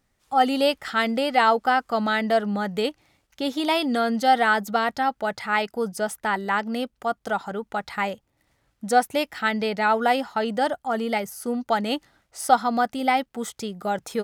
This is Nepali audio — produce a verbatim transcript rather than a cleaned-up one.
अलीले खान्डे रावका कमान्डरमध्ये केहीलाई नन्जराजबाट पठाएको जस्ता लाग्ने पत्रहरू पठाए, जसले खान्डे रावलाई हैदर अलीलाई सुम्पने सहमतिलाई पुष्टि गर्थ्यो।